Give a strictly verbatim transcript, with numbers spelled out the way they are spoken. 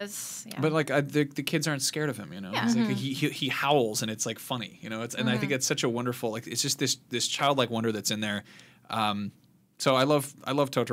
Yeah. But like I, the the kids aren't scared of him, you know. Yeah. Mm-hmm. Like he, he he howls and it's like funny, you know. It's and mm-hmm. I think it's such a wonderful like it's just this this childlike wonder that's in there. Um, so I love I love Totoro.